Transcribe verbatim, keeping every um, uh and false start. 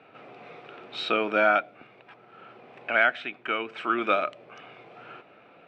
so that I actually go through the